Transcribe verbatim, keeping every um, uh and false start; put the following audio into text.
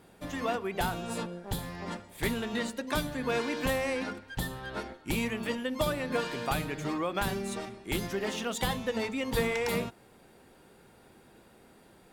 Where we dance. Finland is the country where we play. Here in Finland, boy and girl can find a true romance in traditional Scandinavian way.